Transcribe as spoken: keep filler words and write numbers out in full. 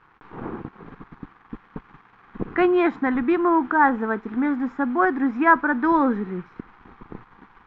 Конечно, любимый указыватель. Между собой друзья продолжились.